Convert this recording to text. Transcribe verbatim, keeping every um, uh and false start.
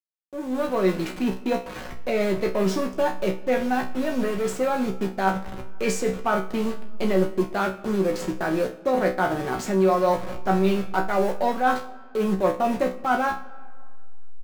un nuevo edificio eh, de consulta externa y en breve se va a licitar ese parking en el Hospital Universitario Torre Cárdenas. Se han llevado también a cabo obras importantes para